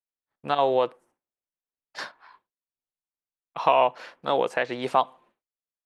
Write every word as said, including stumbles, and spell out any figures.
那我好，那我猜是一方。